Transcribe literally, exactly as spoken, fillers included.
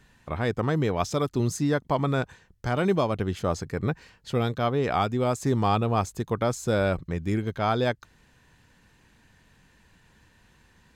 රහය තමයි මේ වසර තුන්සීයක් පමණ පැරණි බවට විශ්වාස කරන ශ්‍රී ලංකාවේ ආදිවාසී මානව අස්ථි කොටස් මේ දීර්ඝ කාලයක්